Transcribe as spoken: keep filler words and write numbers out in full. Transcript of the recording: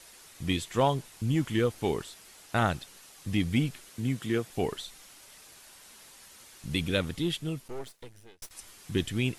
the strong nuclear force and the weak nuclear force. The gravitational force exists between